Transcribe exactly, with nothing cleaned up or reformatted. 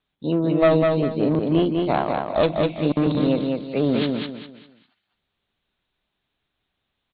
He related in detail everything he had seen.